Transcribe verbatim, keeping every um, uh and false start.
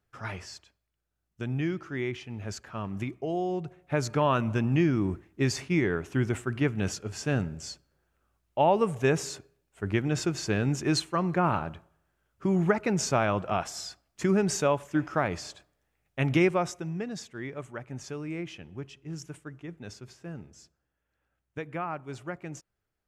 Christ. The new creation has come. The old has gone. The new is here through the forgiveness of sins. All of this forgiveness of sins is from God, who reconciled us to himself through Christ and gave us the ministry of reconciliation, which is the forgiveness of sins. That God was reconciled.